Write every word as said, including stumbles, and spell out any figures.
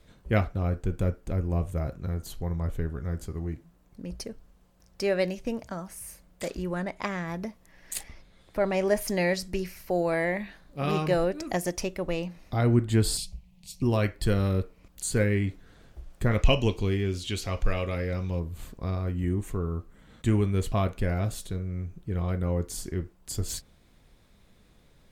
Yeah, no, I did that. I love that. That's one of my favorite nights of the week. Me too. Do you have anything else that you want to add for my listeners before um, we go t- as a takeaway? I would just like to say kind of publicly is just how proud I am of uh, you for doing this podcast. And, you know, I know it's, it's a